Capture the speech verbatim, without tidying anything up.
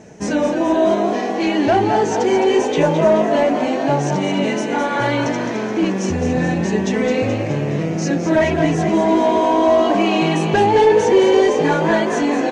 So he lost his job and he lost his mind. He turned to drink to break his fall. He spends his nights in the